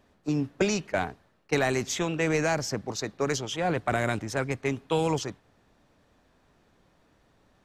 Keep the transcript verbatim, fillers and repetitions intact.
implica que la elección debe darse por sectores sociales para garantizar que estén todos los sectores